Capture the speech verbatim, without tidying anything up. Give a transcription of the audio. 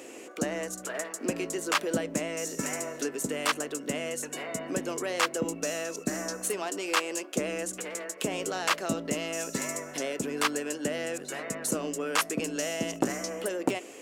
Blast, make it disappear like magic. Flip it stacks like them dancing. Make them red double bad. See my nigga in the casket. Can't lie, call damage. Had dreams of living lavish. Some words speaking loud. Play the game.